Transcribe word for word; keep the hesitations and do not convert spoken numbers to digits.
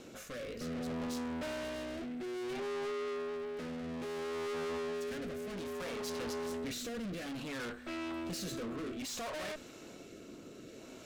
phrase. It's kind of a funny phrase because you're starting down here. This is the root. You start right.